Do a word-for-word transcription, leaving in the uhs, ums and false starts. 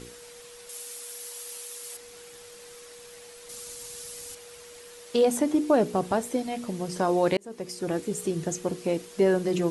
Y este tipo de papas tiene como sabores o texturas distintas porque de donde yo